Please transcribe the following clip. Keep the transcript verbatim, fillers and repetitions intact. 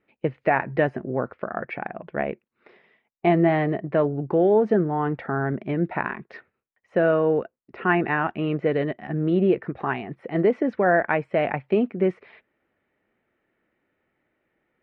if that doesn't work for our child, right? And then the goals and long-term impact. So time out aims at an immediate compliance. And this is where I say, I think this